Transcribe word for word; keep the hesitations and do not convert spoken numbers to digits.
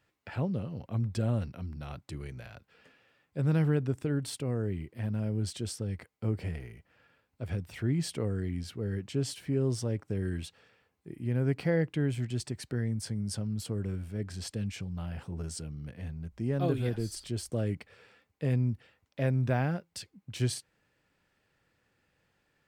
Hell no, I'm done. I'm not doing that. And then I read the third story and I was just like, okay, I've had three stories where it just feels like there's, you know, the characters are just experiencing some sort of existential nihilism. And at the end oh, of yes. it, it's just like, and, and that just,